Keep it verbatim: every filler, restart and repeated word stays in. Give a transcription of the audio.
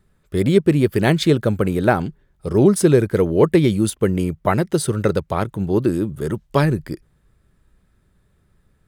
பெரிய பெரிய financial company எல்லாம் ரூல்ஸ்ல இருக்குற ஓட்டைய யூஸ் பண்ணி பணத்த சுரண்டுறத பார்க்கும்போது வெறுப்பா இருக்கு.